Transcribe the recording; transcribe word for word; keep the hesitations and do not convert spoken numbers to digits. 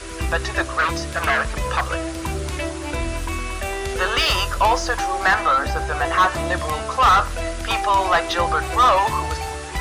but to the great American public. The League also drew members of the Manhattan Liberal Club, people like Gilbert Rowe, who was